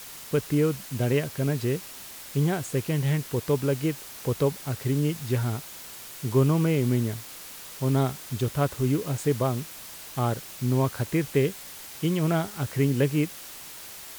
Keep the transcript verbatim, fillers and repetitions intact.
ᱯᱟᱹᱛᱭᱟᱹᱣ ᱫᱟᱲᱮᱭᱟᱜ ᱠᱟᱱᱟ ᱡᱮ ᱤᱧᱟᱹᱜ ᱥᱮᱠᱮᱱᱰ ᱦᱮᱱᱰ ᱯᱚᱛᱚᱵ ᱞᱟᱹᱜᱤᱫ ᱯᱚᱛᱚᱵ ᱟᱹᱠᱷᱨᱤᱧᱤᱡ ᱡᱟᱦᱟᱸ ᱜᱚᱱᱚᱝᱼᱮ ᱤᱢᱟᱹᱧᱟ ᱚᱱᱟ ᱡᱚᱛᱷᱟᱛ ᱦᱩᱭᱩᱜᱼᱟ ᱥᱮ ᱵᱟᱝ ᱟᱨ ᱱᱚᱶᱟ ᱠᱷᱟᱹᱛᱤᱨᱛᱮ ᱤᱧ ᱚᱱᱟ ᱟᱹᱠᱷᱨᱤᱧ ᱞᱟᱹᱜᱤᱫ